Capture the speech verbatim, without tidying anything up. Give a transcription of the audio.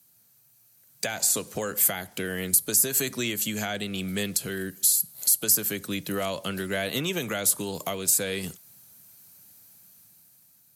that support factor, and specifically if you had any mentors specifically throughout undergrad and even grad school, I would say.